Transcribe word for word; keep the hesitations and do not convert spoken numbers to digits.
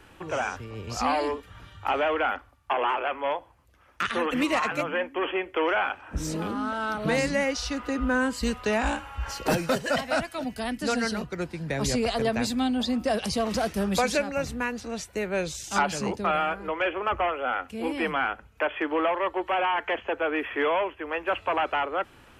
Sí. El, a veure, l'Àdamo... Ah, mira, aquest... manos en tu cintura. Sí. Ah, me deixo-te más si te ha... A veure com ho cantes, no, no, no, que no tinc veu. O sigui, allà misma no sent... Això els altres posa'm les mans les teves... Ah, sí. uh, només una cosa, Què? última, que si voleu recuperar aquesta tradició, els diumenges per la tarda,